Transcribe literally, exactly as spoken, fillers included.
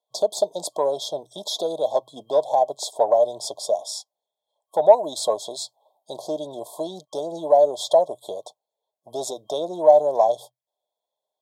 tips and inspiration each day to help you build habits for writing success. For more resources, including your free Daily Writer Starter Kit, visit daily writer life